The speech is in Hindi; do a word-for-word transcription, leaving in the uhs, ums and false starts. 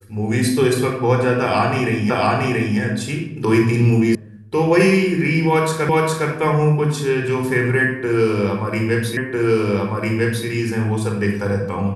मूवीज तो इस वक्त बहुत ज्यादा आ नहीं रही है आ नहीं रही है अच्छी, दो ही तीन मूवीज। तो वही री वॉच कर वॉच करता हूँ, कुछ जो फेवरेट हमारी वेब हमारी वेब सीरीज हैं वो सब देखता रहता हूँ।